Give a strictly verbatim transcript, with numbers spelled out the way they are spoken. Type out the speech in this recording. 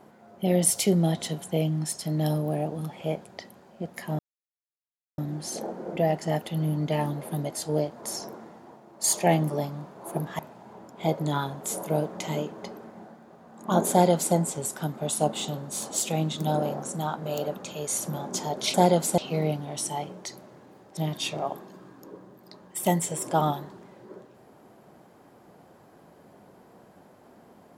There is too much of things to know where it will hit. It comes, drags afternoon down from its wits, strangling from height. Head nods, throat tight. Outside of senses come perceptions, strange knowings not made of taste, smell, touch. Outside of hearing or sight, natural. Senses gone.